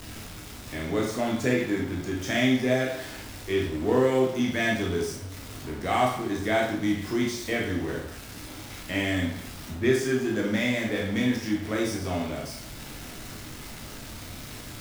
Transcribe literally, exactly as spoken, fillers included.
And what's going to take to, to, to change that is world evangelism. The gospel has got to be preached everywhere. And this is the demand that ministry places on us.